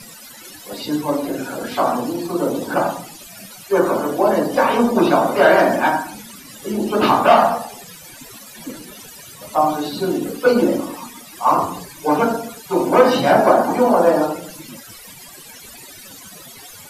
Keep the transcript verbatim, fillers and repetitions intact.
我心说这可是上市公司的女的，这可是国内家喻户晓的电视演员，哎呦，就躺这儿。我当时心里就悲凉啊！我说有多少钱管不用了这个？